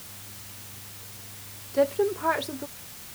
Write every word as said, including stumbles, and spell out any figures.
Different parts of the